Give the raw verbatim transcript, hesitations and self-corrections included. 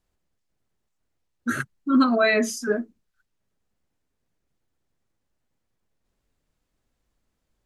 我也是。